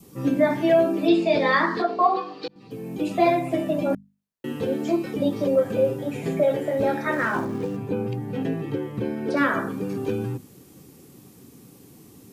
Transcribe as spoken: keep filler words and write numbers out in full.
Desafio Triceratopo. Espero que vocês tenham gostado. Clique em gostei e se inscreva no meu canal. Tchau!